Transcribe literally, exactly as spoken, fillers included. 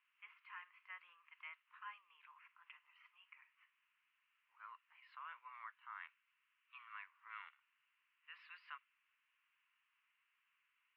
this time studying the dead pine needles under their sneakers. Well, I saw it one more time. In my room. This was some...